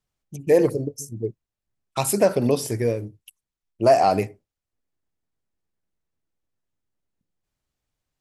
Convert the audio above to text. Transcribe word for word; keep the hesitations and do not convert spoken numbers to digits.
هي اللي في النص كده، حسيتها في النص كده، لايقة عليه.